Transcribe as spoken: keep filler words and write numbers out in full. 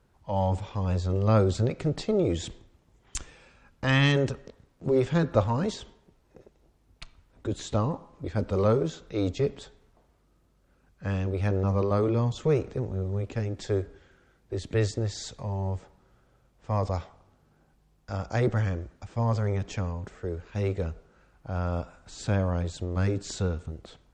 of highs and lows, and it continues. And we've had the highs, good start. We've had the lows, Egypt, and we had another low last week, didn't we, when we came to this business of Father uh, Abraham fathering a child through Hagar, uh, Sarai's maidservant.